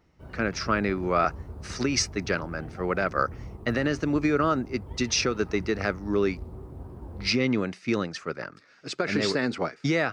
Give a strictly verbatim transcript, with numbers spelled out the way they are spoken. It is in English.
kind of trying to uh, fleece the gentleman for whatever. And then as the movie went on, it did show that they did have really genuine feelings for them. Especially Stan's were, wife. Yeah,